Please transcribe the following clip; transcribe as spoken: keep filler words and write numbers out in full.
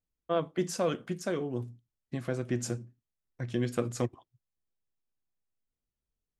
A pizza, pizzaiolo. Quem faz a pizza aqui no estado de São Paulo.